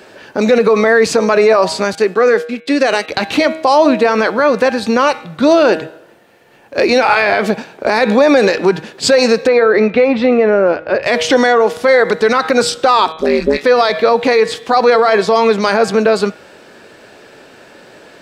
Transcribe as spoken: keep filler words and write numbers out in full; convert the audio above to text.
I'm going to go marry somebody else. And I say, brother, if you do that, I, I can't follow you down that road. That is not good. Uh, you know, I, I've I had women that would say that they are engaging in an extramarital affair, but they're not going to stop. They, they feel like, okay, it's probably all right as long as my husband doesn't.